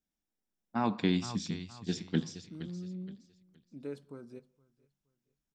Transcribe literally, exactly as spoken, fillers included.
Ah, ok, sí, sí, ya sé cuál es. Mm, después de